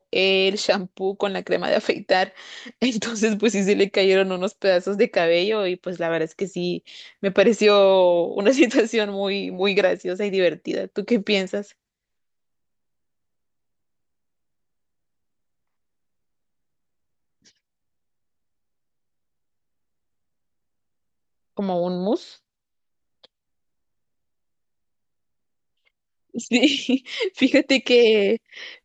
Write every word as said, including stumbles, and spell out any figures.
el shampoo con la crema de afeitar. Entonces, pues sí se le cayeron unos pedazos de cabello y pues la verdad es que sí, me pareció una situación muy, muy graciosa y divertida. ¿Tú qué piensas? ¿Como un mousse? Sí, fíjate que